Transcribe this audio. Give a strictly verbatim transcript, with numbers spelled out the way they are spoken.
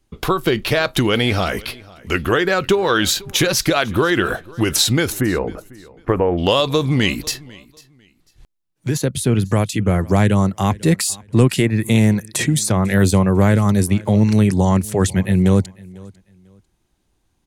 Perfect cap to any hike. The great outdoors just got greater with Smithfield. For the love of meat. This episode is brought to you by Ride-On Optics. Located in Tucson, Arizona, Ride-On is the only law enforcement and military